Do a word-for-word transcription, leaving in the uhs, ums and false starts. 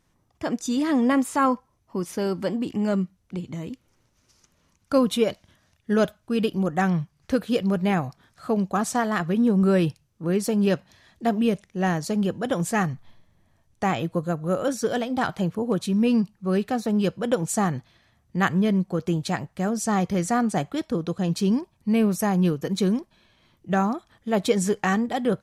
Thậm chí hàng năm sau, hồ sơ vẫn bị ngâm để đấy. Câu chuyện luật quy định một đằng, thực hiện một nẻo không quá xa lạ với nhiều người, với doanh nghiệp, đặc biệt là doanh nghiệp bất động sản. Tại cuộc gặp gỡ giữa lãnh đạo thành phố Hồ Chí Minh với các doanh nghiệp bất động sản, nạn nhân của tình trạng kéo dài thời gian giải quyết thủ tục hành chính nêu ra nhiều dẫn chứng. Đó là chuyện dự án đã được